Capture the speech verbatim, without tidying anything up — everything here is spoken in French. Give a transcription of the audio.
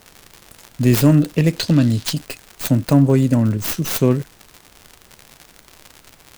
Des ondes électromagnétiques sont envoyées dans le sous-sol